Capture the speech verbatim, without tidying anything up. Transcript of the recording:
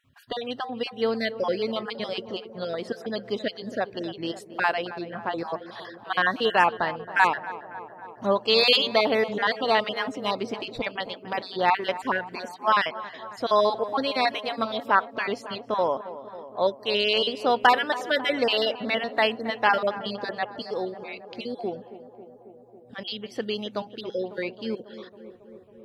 After nitong video na 'to, yun naman yung i-click nyo. Isusunod ko siya dun sa playlist para hindi na kayo mahirapan pa. Okay, dahil dyan, marami nang sinabi si Teacher Maria. Let's have this one. So, kukunin natin yung mga factors nito. Okay, so para mas madali, meron tayong tinatawag dito na P over Q. Ang ibig sabihin nitong P over Q.